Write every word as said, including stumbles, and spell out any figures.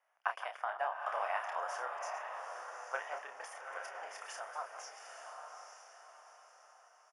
I can't find out, although I asked all the servants. But it has been missing from its place for some months.